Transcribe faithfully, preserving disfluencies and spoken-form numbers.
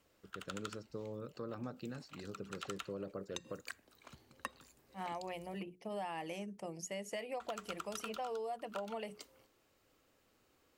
porque también usas todo, todas las máquinas y eso te protege toda la parte del cuerpo. Ah, bueno, listo, dale. Entonces, Sergio, cualquier cosita o duda te puedo molestar.